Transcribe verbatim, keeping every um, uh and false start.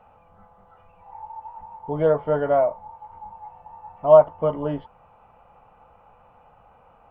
We'll get her figured out. I'll have to put at least